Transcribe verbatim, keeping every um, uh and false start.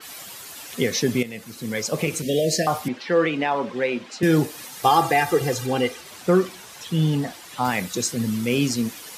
Yeah, it should be an interesting race. Okay, to the Los Al Futurity, now a grade two. Bob Baffert has won it thirteen times. Just an amazing